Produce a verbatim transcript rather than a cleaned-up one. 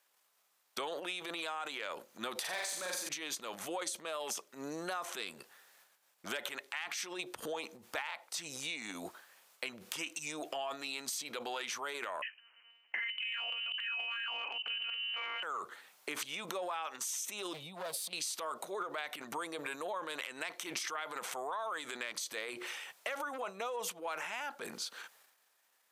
Don't leave any audio, no text messages, no voicemails, nothing that can actually point back to you and get you on the N C double A's radar. If you go out and steal U S C star quarterback and bring him to Norman and that kid's driving a Ferrari the next day, everyone knows what happens.